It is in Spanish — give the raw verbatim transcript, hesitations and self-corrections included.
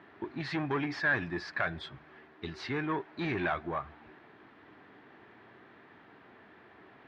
y simboliza el descanso, el cielo y el agua.